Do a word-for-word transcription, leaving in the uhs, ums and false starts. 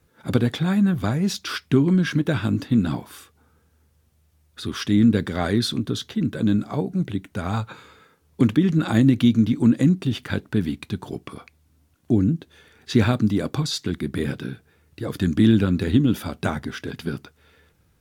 aber der Kleine weist stürmisch mit der Hand hinauf. So stehen der Greis und das Kind einen Augenblick da und bilden eine gegen die Unendlichkeit bewegte Gruppe. Und sie haben die Apostelgebärde, die auf den Bildern der Himmelfahrt dargestellt wird.